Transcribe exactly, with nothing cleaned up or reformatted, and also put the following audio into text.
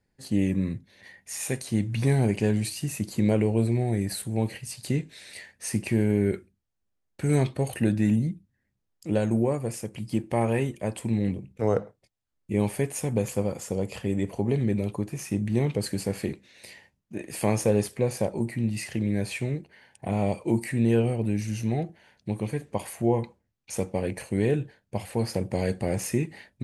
qui est, c'est ça qui est bien avec la justice et qui malheureusement est souvent critiqué, c'est que peu importe le délit, la loi va s'appliquer pareil à tout le monde. Ouais, Et en fait, ça, bah, ça va, ça va créer des problèmes, mais d'un côté, c'est bien parce que ça fait, enfin, ça laisse place à aucune discrimination, à aucune erreur de jugement. Donc en fait, parfois, ça paraît cruel, parfois, ça le paraît pas assez.